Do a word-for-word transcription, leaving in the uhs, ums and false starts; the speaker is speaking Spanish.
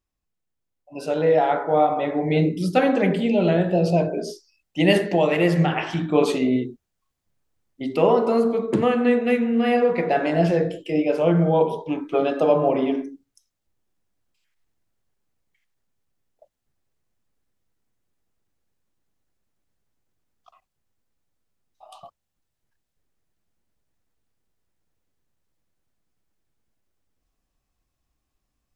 Cuando sale Aqua, Megumin, pues está bien tranquilo, la neta, o sea, pues tienes poderes mágicos y, y todo, entonces pues no, no, hay, no hay- no hay algo que te amenace que, que digas, ay, me voy a- el planeta va a morir.